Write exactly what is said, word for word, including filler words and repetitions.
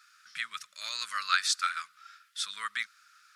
with all of our lifestyle. So, Lord, be